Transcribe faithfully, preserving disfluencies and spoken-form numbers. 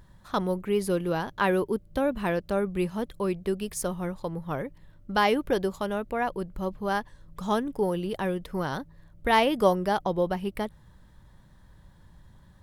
সামগ্ৰী জ্বলোৱা আৰু উত্তৰ ভাৰতৰ বৃহৎ ঔদ্যোগিক চহৰসমূহৰ বায়ু প্ৰদূষণৰ পৰা উদ্ভৱ হোৱা ঘন কুঁৱলী আৰু ধোঁৱা প্ৰায়ে গংগা অৱবাহিকাত